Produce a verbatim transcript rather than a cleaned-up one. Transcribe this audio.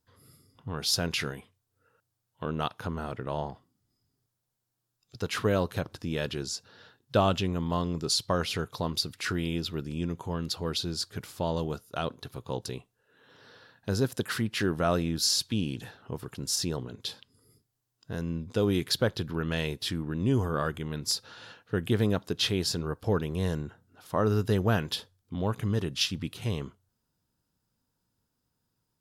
or a century, or not come out at all. But the trail kept to the edges, dodging among the sparser clumps of trees where the unicorn's horses could follow without difficulty, as if the creature values speed over concealment. And though he expected Rimmé to renew her arguments for giving up the chase and reporting in, the farther they went, the more committed she became.